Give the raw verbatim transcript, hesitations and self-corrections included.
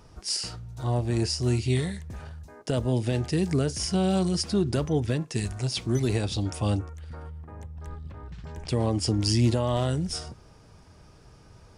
It's obviously here. Double vented. Let's uh let's do a double vented. Let's really have some fun. Throw on some Zedons.